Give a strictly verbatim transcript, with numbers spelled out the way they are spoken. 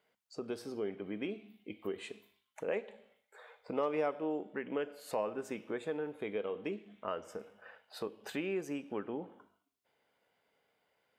So this is going to be the equation, right? So now we have to pretty much solve this equation and figure out the answer. So three is equal to